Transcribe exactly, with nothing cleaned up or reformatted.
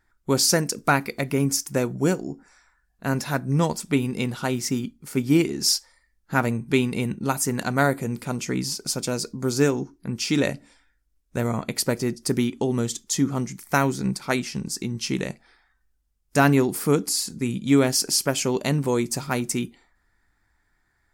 were sent back against their will, and had not been in Haiti for years, having been in Latin American countries such as Brazil and Chile. There are expected to be almost two hundred thousand Haitians in Chile. Daniel Foote, the U S Special Envoy to Haiti,